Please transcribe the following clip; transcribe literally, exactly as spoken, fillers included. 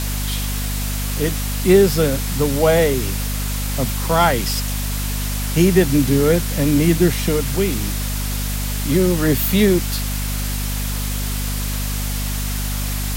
It isn't the way of Christ. He didn't do it, and neither should we. You refute